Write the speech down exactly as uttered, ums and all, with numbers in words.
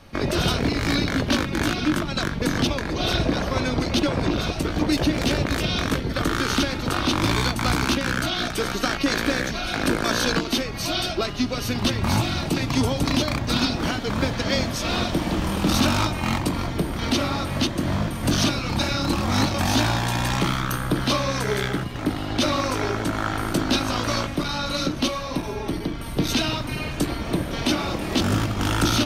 It's how easily you want it. We find out if we're hungry. That's running with killers. But we can't handle it. Take it up and dismantle. Light it up like a candle. Just cause I can't stand you. Put my shit on tapes. Like you busting grapes. Think you holding weight and you haven't met the apes. Stop. Drop. Shut them down. Oh, I don't stop. Oh. No. That's how Rough Riders roll. Stop.